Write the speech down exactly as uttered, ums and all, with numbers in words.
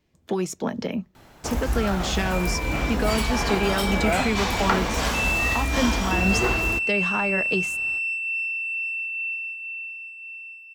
voice blending. Typically on shows, you go into a studio, you do pre-records. Oftentimes, they hire a